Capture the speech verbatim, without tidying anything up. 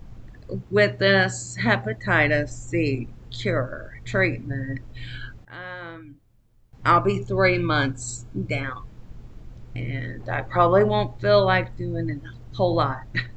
with this hepatitis C cure treatment, um, I'll be three months down, and I probably won't feel like doing a whole lot.